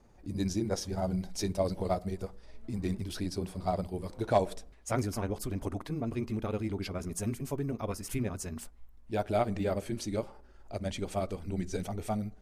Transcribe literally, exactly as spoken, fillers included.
in den Sinn, dass wir haben zehntausend Quadratmeter in den Industriezonen von Ravensburg gekauft. Sagen Sie uns noch ein Wort zu den Produkten. Man bringt die Mutarderie logischerweise mit Senf in Verbindung, aber es ist viel mehr als Senf. Ja klar, in die Jahre fünfziger hat mein Schwiegervater nur mit Senf angefangen.